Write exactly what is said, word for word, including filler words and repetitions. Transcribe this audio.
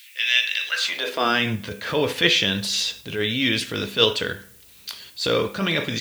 And then it lets you define the coefficients that are used for the filter. So coming up with these